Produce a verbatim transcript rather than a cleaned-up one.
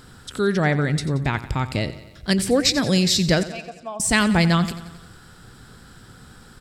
screwdriver into her back pocket. Unfortunately, she does make a small sound by knocking